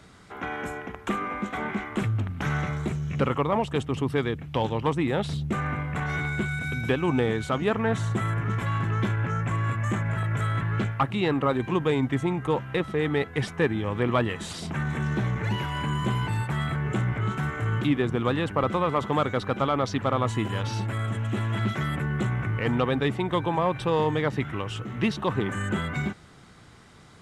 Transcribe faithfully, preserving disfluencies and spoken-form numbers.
Te recordamos que esto sucede todos los días, de lunes a viernes, aquí en Radio Club veinticinco F M Estéreo del Vallés. Y desde el Vallés para todas las comarcas catalanas y para las Illas. En noventa y cinco coma ocho megaciclos, Disco Hit.